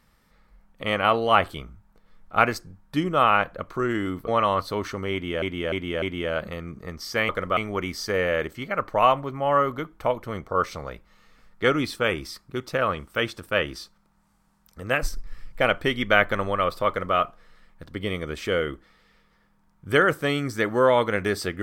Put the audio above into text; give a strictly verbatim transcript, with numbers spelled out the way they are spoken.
and I like him. I just do not approve going on social media, media, media, media, and and saying about what he said. If you got a problem with Morrow, go talk to him personally. Go to his face. Go tell him face to face. And that's kind of piggybacking on what I was talking about at the beginning of the show. There are things that we're all going to disagree